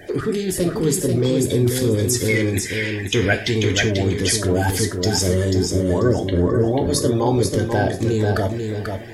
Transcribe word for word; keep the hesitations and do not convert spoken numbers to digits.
Who do you think was the main influence in directing you toward this graphic design world? Or what was the moment that that needle got